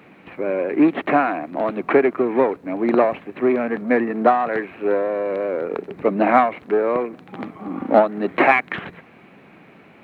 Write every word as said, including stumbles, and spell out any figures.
uh, each time on the critical vote. Now, we lost the three hundred million dollars uh, from the House bill on the tax